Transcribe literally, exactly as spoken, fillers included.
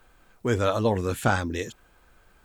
with a lot of the family.